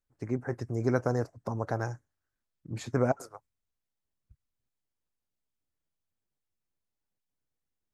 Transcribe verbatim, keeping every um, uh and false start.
تجيب حتة نجيلة تانية تحطها مكانها، مش هتبقى أزمة.